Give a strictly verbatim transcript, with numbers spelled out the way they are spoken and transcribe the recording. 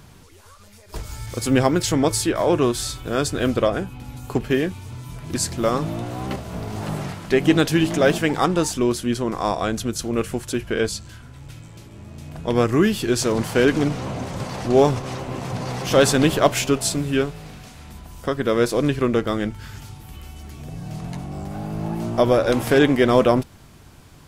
Also wir haben jetzt schon Mods die Autos. Ja, ist ein M drei. Coupé. Ist klar. Der geht natürlich gleich wegen anders los wie so ein A eins mit zweihundertfünfzig P S. Aber ruhig ist er und Felgen. Boah. Scheiße, nicht abstützen hier. Kacke, da wäre es ordentlich runtergegangen. Aber ähm, Felgen genau da.